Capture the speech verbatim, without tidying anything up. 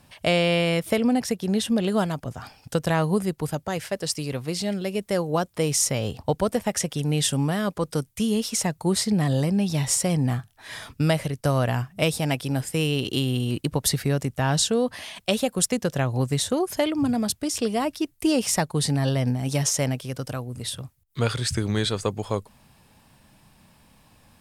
Ε, θέλουμε να ξεκινήσουμε λίγο ανάποδα. Το τραγούδι που θα πάει φέτος στη Eurovision λέγεται What They Say. Οπότε θα ξεκινήσουμε από το τι έχεις ακούσει να λένε για σένα. Μέχρι τώρα έχει ανακοινωθεί η υποψηφιότητά σου, έχει ακουστεί το τραγούδι σου. Θέλουμε να μας πεις λιγάκι τι έχεις ακούσει να λένε για σένα και για το τραγούδι σου. Μέχρι στιγμής αυτά που έχω ακούσει